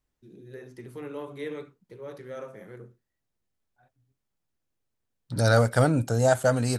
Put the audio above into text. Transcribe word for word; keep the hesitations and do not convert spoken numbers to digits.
التليفون اللي هو في جيبك دلوقتي بيعرف يعمله. ده لو كمان انت يعرف يعمل ايه،